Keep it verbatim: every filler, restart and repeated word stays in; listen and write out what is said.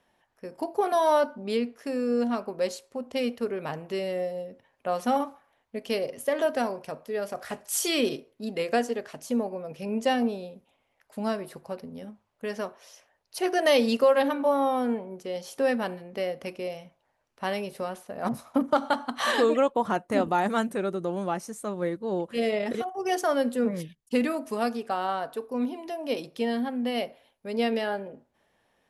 그 코코넛 밀크하고 메쉬 포테이토를 만들어서 이렇게 샐러드하고 곁들여서 같이 이 네 가지를 같이 먹으면 굉장히 궁합이 좋거든요. 그래서 최근에 이거를 한번 이제 시도해 봤는데 되게 반응이 좋았어요. 그- 그럴 것 같아요. 말만 들어도 너무 맛있어 보이고. 예, 그리고, 한국에서는 좀 네. 재료 구하기가 조금 힘든 게 있기는 한데, 왜냐면